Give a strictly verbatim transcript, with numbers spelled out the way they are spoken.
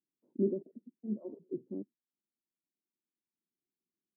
Ne, das finde ich auch richtig toll.